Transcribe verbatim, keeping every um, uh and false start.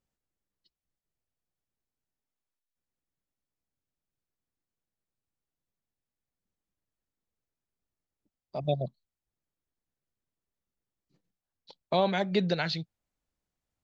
اه اه معاك جدا. عشان